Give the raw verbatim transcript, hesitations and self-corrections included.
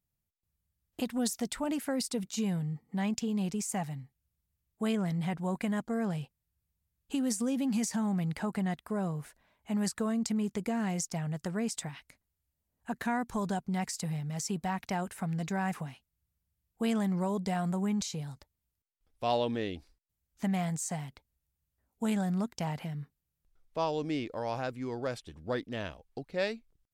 It was the twenty-first of June, nineteen eighty-seven. Waylon had woken up early. He was leaving his home in Coconut Grove and was going to meet the guys down at the racetrack. A car pulled up next to him as he backed out from the driveway. Waylon rolled down the windshield. "Follow me," the man said. Waylon looked at him. "Follow me or I'll have you arrested right now, okay?"